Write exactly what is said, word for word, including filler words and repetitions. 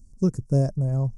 Look at that now.